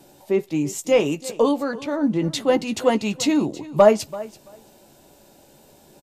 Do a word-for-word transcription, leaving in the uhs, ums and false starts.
fifty states overturned in twenty twenty-two. Vice